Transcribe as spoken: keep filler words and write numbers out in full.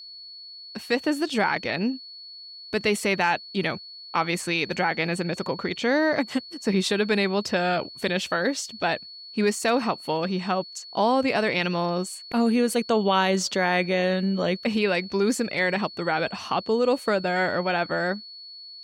Fifth is the dragon, but they say that, you know, obviously the dragon is a mythical creature, so he should have been able to finish first, but he was so helpful. He helped all the other animals. Oh, he was like the wise dragon. Like he like blew some air to help the rabbit hop a little further or whatever.